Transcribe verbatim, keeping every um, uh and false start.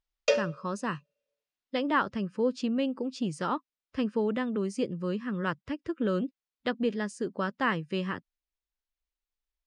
càng khó giải. Lãnh đạo thành phố Hồ Chí Minh cũng chỉ rõ, thành phố đang đối diện với hàng loạt thách thức lớn, đặc biệt là sự quá tải về hạ